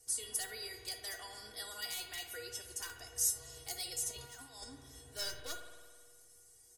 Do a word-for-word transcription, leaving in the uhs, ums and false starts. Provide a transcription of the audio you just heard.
Students every year get their own Illinois Ag Mag for each of the topics, and they get to take it home. The book